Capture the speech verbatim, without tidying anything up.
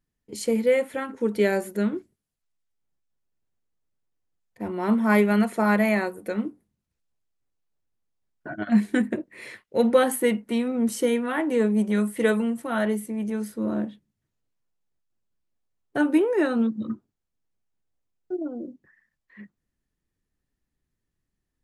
Şehre Frankfurt yazdım. Tamam. Hayvana fare yazdım. O bahsettiğim şey var diyor video. Firavun faresi videosu var. Ha, bilmiyor musun?